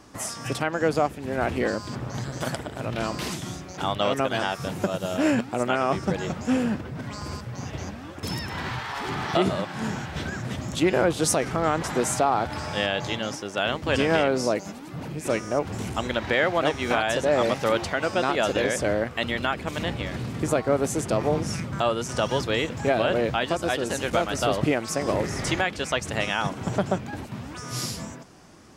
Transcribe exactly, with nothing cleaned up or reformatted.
If the timer goes off and you're not here, I don't know. I don't know I don't what's know, gonna man. happen, but uh, I don't know. Be pretty. Uh-oh. Gino is just like hung on to this stock. Yeah, Gino says I don't play no games. Gino is like, he's like, nope. I'm gonna bear one nope, of you guys. I'm gonna throw a turnip at not the other, today, sir. and you're not coming in here. He's like, oh, this is doubles. Oh, this is doubles. Wait. Yeah. What? Wait. I just I, I just was, entered by myself. This was P M singles. T-Mac just likes to hang out.